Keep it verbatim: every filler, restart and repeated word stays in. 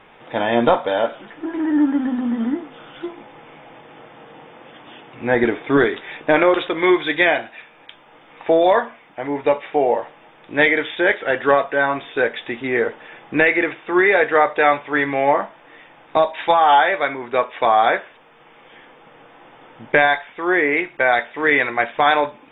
can I end up at? Negative three. Now notice the moves again. four, I moved up four. Negative six, I dropped down six to here. Negative three, I dropped down three more. Up five, I moved up five. Back three, back three, and in my final